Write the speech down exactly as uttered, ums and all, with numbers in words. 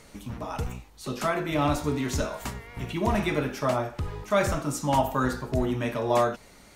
body. So try to be honest with yourself. If you want to give it a try, try something small first before you make a large